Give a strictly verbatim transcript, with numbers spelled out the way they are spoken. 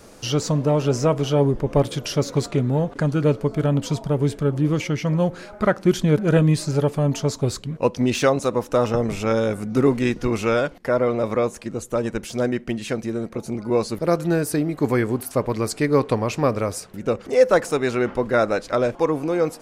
Że sondaże zawyżały poparcie Trzaskowskiemu. Kandydat popierany przez Prawo i Sprawiedliwość osiągnął praktycznie remis z Rafałem Trzaskowskim. Od miesiąca powtarzam, że w drugiej turze Karol Nawrocki dostanie te przynajmniej pięćdziesiąt jeden procent głosów. Radny Sejmiku Województwa Podlaskiego Tomasz Madras. I to nie tak sobie, żeby pogadać, ale porównując